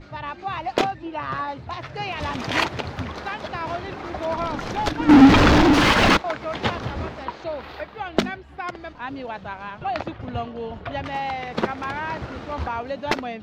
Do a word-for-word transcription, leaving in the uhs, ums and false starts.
Par rapport à aller au village, parce qu'il y a la musique. Quand Caroline Bouboran, aujourd'hui, c'est chaud. Et puis on aime ça même. Ami Ouattara. Moi, je suis Koulongo. Il y a mes camarades qui sont parlés de moi.